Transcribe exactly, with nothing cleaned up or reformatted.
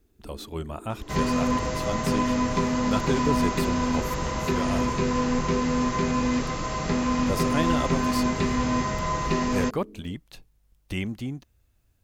Aus Römer acht, Vers achtundzwanzig, nach der Übersetzung Hoffnung für alle. Das eine aber wissen wir: Wer Gott liebt, dem dient